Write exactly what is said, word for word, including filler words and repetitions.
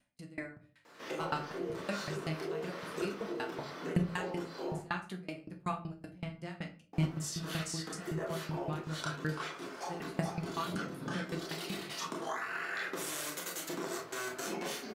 to their uh, employer saying, I don't feel well. And that is exacerbating the problem with the pandemic. And so I would say that one of my members that is testing positive for COVID nineteen.